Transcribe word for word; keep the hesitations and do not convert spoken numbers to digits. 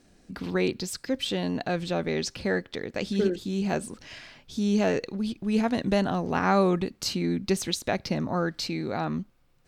great description of Javert's character, that he mm. he has he has we we haven't been allowed to disrespect him or to um